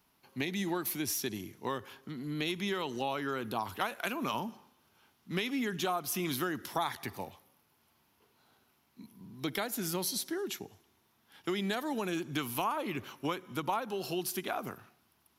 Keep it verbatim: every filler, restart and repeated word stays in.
Maybe you work for the city, or maybe you're a lawyer, a doctor. I, I don't know. Maybe your job seems very practical. But God says it's also spiritual. That we never want to divide what the Bible holds together.